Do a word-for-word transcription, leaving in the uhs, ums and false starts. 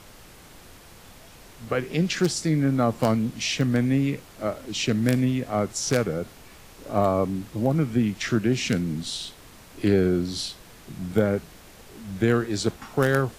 But interesting enough, on Shemini, uh, Shemini Atzeret, um, one of the traditions is that there is a prayer